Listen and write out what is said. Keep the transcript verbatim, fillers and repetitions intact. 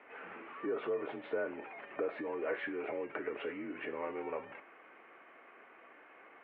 Yeah, so ever since then, that's the only, actually, there's only pickups I use, you know what I mean, when I'm